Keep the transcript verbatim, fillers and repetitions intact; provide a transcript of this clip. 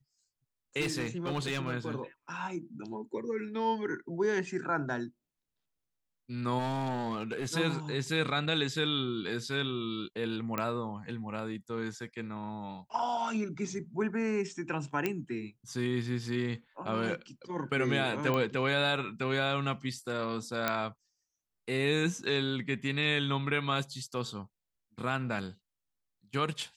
Sí, sí, Ese, sí, me, ¿cómo se sí me llama ese? acuerdo. Ay, no me acuerdo el nombre. Voy a decir Randall. No, ese, No. ese Randall es el, es el, el morado, el moradito ese que no. Ay, el que se vuelve este transparente. Sí, sí, sí. A Ay, ver, qué pero torpe. mira, te Ay, voy, te voy a dar, te voy a dar una pista. O sea, es el que tiene el nombre más chistoso. Randall. George